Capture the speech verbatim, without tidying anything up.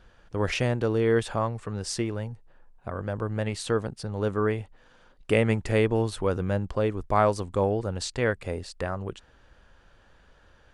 There were chandeliers hung from the ceiling. I remember many servants in livery, gaming tables where the men played with piles of gold, and a staircase down which